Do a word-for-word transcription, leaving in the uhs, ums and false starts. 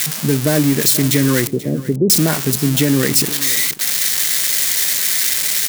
the value that's been generated. Right? So this map has been generated.